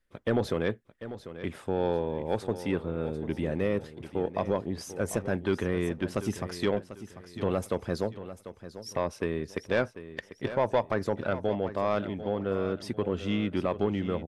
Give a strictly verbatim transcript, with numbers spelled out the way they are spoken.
émotionnel. Il faut ressentir euh, le bien-être, il faut avoir une- un certain degré de satisfaction dans l'instant présent. Ça, c'est c'est clair. Il faut avoir, par exemple, un bon mental, une bonne euh, psychologie, de la bonne humeur